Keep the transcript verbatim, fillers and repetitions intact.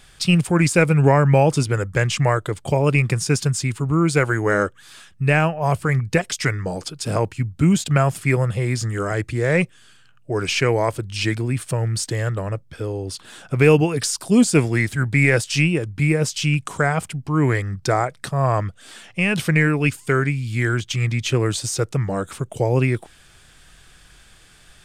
eighteen forty-seven Rahr Malt has been a benchmark of quality and consistency for brewers everywhere, now offering dextrin malt to help you boost mouthfeel and haze in your I P A, or to show off a jiggly foam stand on a Pils. Available exclusively through B S G at b s g craft brewing dot com. And for nearly thirty years, G and D Chillers has set the mark for quality.